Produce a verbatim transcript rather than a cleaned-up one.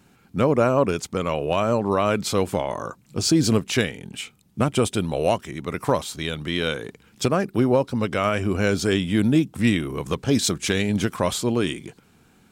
No doubt it's been a wild ride so far, a season of change, not just in Milwaukee, but across the N B A. Tonight, we welcome a guy who has a unique view of the pace of change across the league.